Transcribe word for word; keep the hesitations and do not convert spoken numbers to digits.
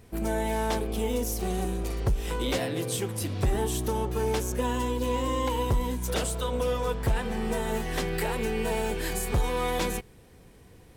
Яркий свет, я лечу к тебе, чтобы сгореть. То, что было каменное, каменное, снова раз...